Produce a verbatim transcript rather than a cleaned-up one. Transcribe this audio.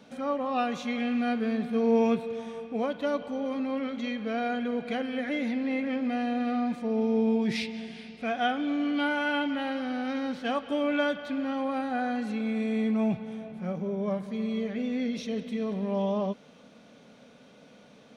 فراش المبثوث وتكون الجبال كالعهن المنفوش فأما من ثقلت موازينه فهو في عيشة راضية